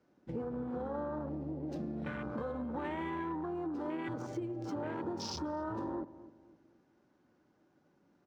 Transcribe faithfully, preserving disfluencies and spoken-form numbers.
You know, but when we miss each other so